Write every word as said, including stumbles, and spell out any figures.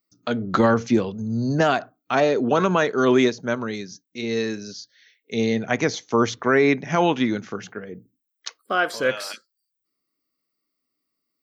a Garfield nut. I one of my earliest memories is in, I guess, first grade. How old are you in first grade? Five, six. Uh,